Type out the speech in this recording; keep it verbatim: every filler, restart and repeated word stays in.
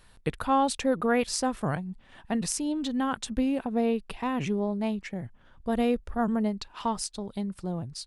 It caused her great suffering, and seemed not to be of a casual nature, but a permanent hostile influence,